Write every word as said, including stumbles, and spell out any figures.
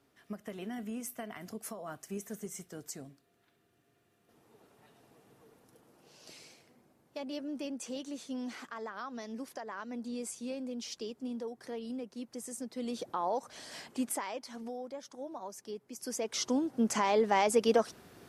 Magdalena, wie ist dein Eindruck vor Ort? Wie ist das die Situation? Ja, neben den täglichen Alarmen, Luftalarmen, die es hier in den Städten in der Ukraine gibt, ist es natürlich auch die Zeit, wo der Strom ausgeht. Bis zu sechs Stunden teilweise geht auch